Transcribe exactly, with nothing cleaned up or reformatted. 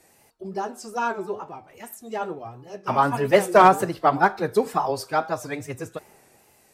Um dann zu sagen, so, aber am ersten Januar. Ne, aber an Silvester hast du dich beim Raclette so verausgabt, dass du denkst, jetzt ist doch